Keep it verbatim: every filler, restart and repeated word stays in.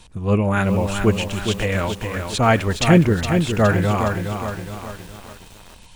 The little animal switched its tail. Its sides were tender and started off.